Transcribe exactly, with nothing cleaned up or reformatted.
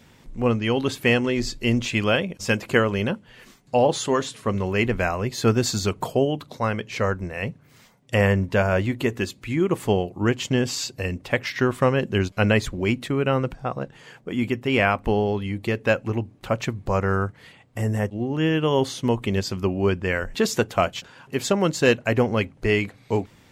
One of the oldest families in Chile, Santa Carolina, all sourced from the Leyte Valley. So this is a cold climate Chardonnay. And uh, you get this beautiful richness and texture from it. There's a nice weight to it on the palate. But you get the apple, you get that little touch of butter, and that little smokiness of the wood there. Just a touch. If someone said, I don't like big oak